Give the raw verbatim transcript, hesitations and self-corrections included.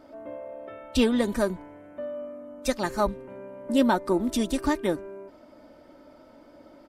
Triệu Lân Khân: Chắc là không, nhưng mà cũng chưa dứt khoát được.